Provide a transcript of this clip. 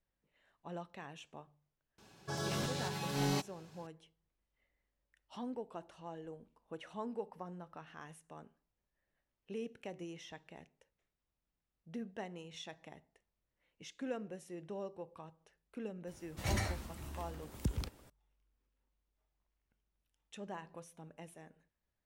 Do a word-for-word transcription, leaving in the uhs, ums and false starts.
a lakásba. Csodálkozom azon, hogy hangokat hallunk, hogy hangok vannak a házban, lépkedéseket, dübbenéseket, és különböző dolgokat, különböző hangokat hallottunk. Csodálkoztam ezen.